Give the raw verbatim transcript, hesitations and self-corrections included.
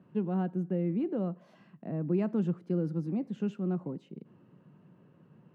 Дуже багато здаю відео, бо я теж хотіла зрозуміти, що ж вона хоче.